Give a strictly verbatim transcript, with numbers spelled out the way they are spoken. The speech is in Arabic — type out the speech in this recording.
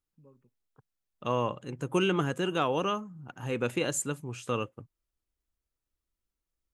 برضو. اه، انت كل ما هترجع ورا هيبقى في اسلاف مشتركة.